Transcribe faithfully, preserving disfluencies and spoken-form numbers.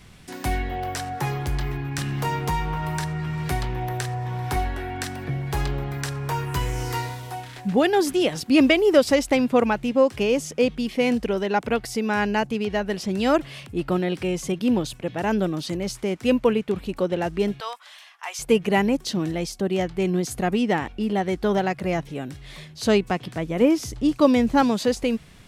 Buenos días, bienvenidos a este informativo que es epicentro de la próxima Natividad del Señor y con el que seguimos preparándonos en este tiempo litúrgico del Adviento a este gran hecho en la historia de nuestra vida y la de toda la creación. Soy Paqui Pallarés y comenzamos este informativo